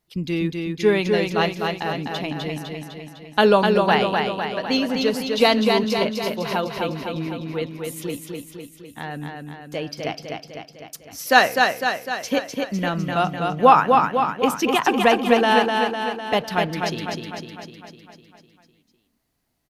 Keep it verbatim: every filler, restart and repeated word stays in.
can do, do during, during those life, life um, changes, um, changes along, along the way. way. way. But these are just general tips for helping you with, with sleep, sleep, sleep, sleep um, um, day to day. day, day, day. So, so, so, so tip, tip number, number one, one, one is to get a regular bedtime routine.